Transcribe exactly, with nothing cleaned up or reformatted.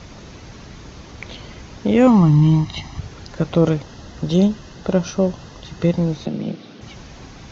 Я в моменте, который день прошел, теперь не заметить.